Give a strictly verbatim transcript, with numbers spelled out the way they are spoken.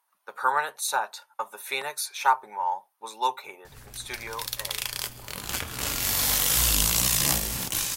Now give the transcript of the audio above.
The permanent set of the Phoenix shopping mall was located in Studio A.